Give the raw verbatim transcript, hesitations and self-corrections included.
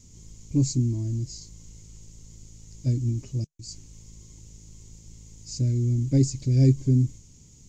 plus and minus, open and close. So um, basically open